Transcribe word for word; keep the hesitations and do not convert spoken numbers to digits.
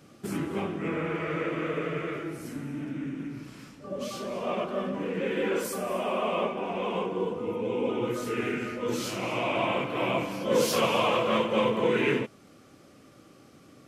Oshaka, Oshaka, Oshaka,